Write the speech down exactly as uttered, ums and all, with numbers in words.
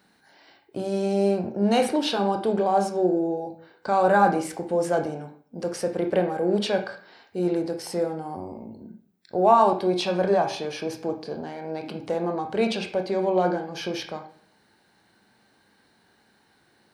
I ne slušamo tu glazbu kao radijsku pozadinu dok se priprema ručak ili dok si ono u autu i čavrljaš još usput ne, nekim temama pričaš pa ti ovo lagano šuška.